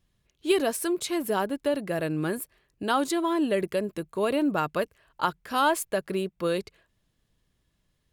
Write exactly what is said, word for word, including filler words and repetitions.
یہِ رسم چھےٚ زِیٛادٕ تر گَرن منٛز نوجوان لڑکن تہٕ کورِٮ۪ن باپتھ اکھ خاص تقریٖب پٲٹھۍ۔